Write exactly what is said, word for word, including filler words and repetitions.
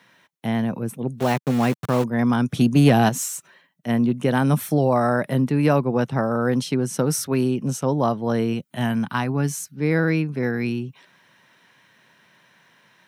and it was a little black and white program on P B S, and you'd get on the floor and do yoga with her, and she was so sweet and so lovely, and I was very, very